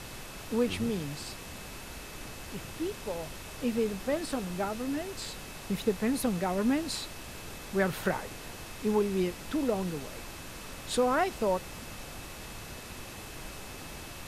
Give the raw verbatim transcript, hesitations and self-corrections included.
which mm-hmm. means if people, if it depends on governments, if it depends on governments, we are fried. It will be too long away. So I thought,